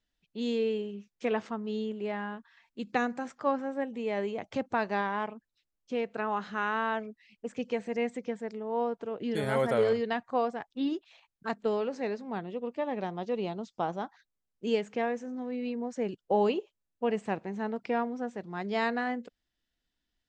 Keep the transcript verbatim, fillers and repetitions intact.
y que la familia y tantas cosas del día a día que pagar, que trabajar, es que hay que hacer esto, hay que hacer lo otro, y Sí, uno es no ha salido agotador. de una cosa, y a todos los seres humanos, yo creo que a la gran mayoría nos pasa, y es que a veces no vivimos el hoy por estar pensando qué vamos a hacer mañana,